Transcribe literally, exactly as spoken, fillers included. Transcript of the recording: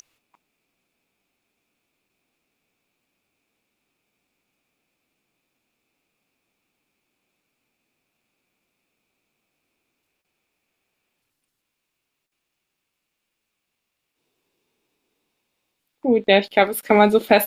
Gut, ja, ich glaube, das kann man so festhalten.